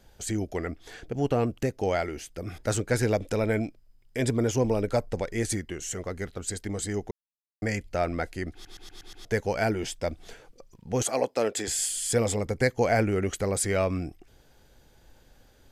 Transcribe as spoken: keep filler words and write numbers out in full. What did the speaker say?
Siukonen. Me puhutaan tekoälystä. Tässä on käsillä tällainen ensimmäinen suomalainen kattava esitys, jonka on kirjoittanut siis Timo Siukonen Neittaanmäki tekoälystä. Voisi aloittaa nyt siis sellaisella, että tekoäly on yksi tällaisia